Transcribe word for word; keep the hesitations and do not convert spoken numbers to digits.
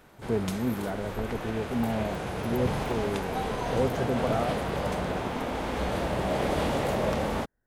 Fue muy larga, creo que tuvo como diez, ocho temporadas.